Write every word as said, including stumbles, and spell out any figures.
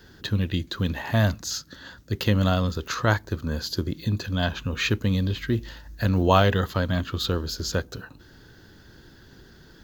opportunity to enhance the Cayman Islands' attractiveness to the international shipping industry and wider financial services sector.